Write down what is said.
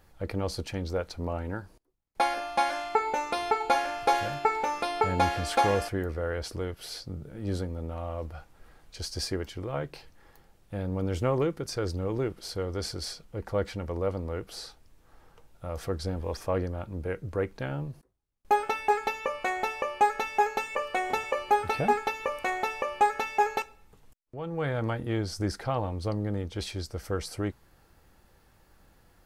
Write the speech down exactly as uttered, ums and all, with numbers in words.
I can also change that to minor. Okay. And you can scroll through your various loops using the knob just to see what you like. And when there's no loop, it says no loop. So this is a collection of eleven loops. Uh, for example, a Foggy Mountain Breakdown. Okay. One way I might use these columns, I'm going to just use the first three.